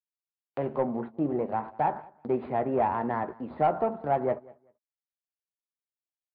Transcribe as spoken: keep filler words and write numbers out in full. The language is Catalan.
El combustible gastat deixaria anar isòtops radioactius.